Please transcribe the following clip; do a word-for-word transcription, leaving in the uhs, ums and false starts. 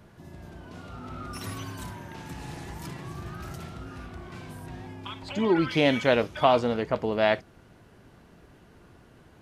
Let's do what we can to try to cause another couple of acts.